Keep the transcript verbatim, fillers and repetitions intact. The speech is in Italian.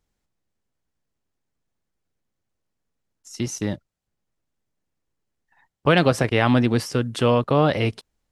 Sì, sì. Poi una cosa che amo di questo gioco è